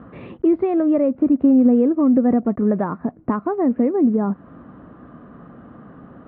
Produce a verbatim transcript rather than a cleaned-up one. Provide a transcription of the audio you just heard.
Israel உயர் எச்சரிக்கை நிலையில் கொண்டுவரப்பட்டுள்ளதாக தகவல்கள் வெளியாகும்.